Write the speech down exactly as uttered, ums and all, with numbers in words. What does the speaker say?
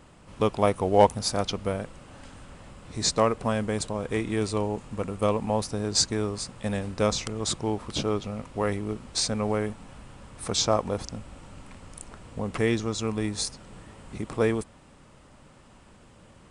looked like a walking satchel bag. He started playing baseball at eight years old, but developed most of his skills in an industrial school for children where he was sent away for shoplifting. When Page was released, he played with